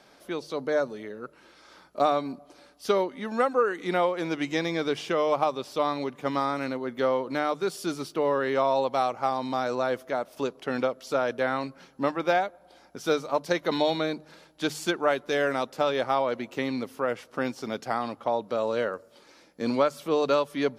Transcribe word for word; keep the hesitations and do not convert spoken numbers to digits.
I feel so badly here. Um, so you remember, you know, in the beginning of the show how the song would come on and it would go, now this is a story all about how my life got flipped, turned upside down. Remember that? It says, I'll take a moment, just sit right there, and I'll tell you how I became the Fresh Prince in a town called Bel Air. In West Philadelphia,